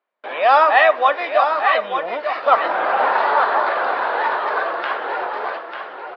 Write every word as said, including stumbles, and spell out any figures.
你呀？哎，我这叫哎，我这叫。